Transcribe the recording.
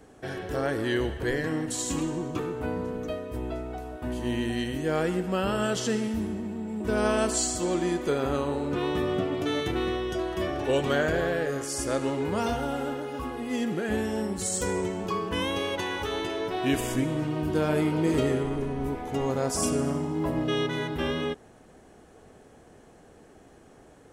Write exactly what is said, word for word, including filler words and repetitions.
Eu penso que a imagem da solidão começa no mar imenso e finda em meu coração.